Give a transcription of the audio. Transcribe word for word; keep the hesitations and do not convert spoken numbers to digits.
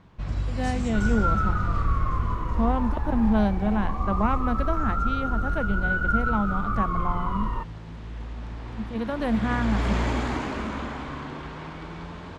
ได้เยอะอยู่อะค่ะเพราะว่ามันก็เพลินๆด้วยแหละแต่ว่ามันก็ต้องหาที่ค่ะถ้าเกิดอยู่ในประเทศเราเนาะอากาศมันร้อนบางทีก็ต้องเดินห้างอะค่ะ